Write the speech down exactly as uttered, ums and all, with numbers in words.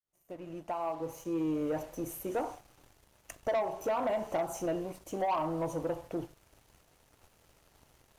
sterilità così artistica, però ultimamente, anzi nell'ultimo anno soprattutto,